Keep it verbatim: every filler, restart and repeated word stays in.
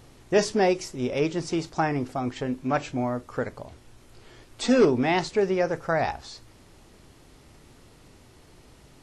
This makes the agency's planning function much more critical. Two, master the other crafts.